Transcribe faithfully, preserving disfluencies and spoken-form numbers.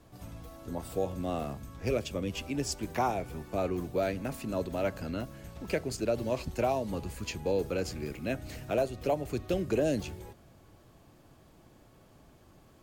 de uma forma relativamente inexplicável para o Uruguai na final do Maracanã, o que é considerado o maior trauma do futebol brasileiro, né? Aliás, o trauma foi tão grande